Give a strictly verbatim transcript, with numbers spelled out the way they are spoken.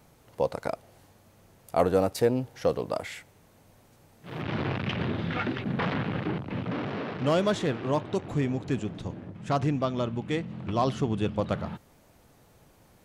পতাকা। আরও জানাচ্ছেন সজল দাস। নয় মাসের রক্তক্ষয়ী মুক্তিযুদ্ধ, স্বাধীন বাংলার বুকে লাল সবুজের পতাকা।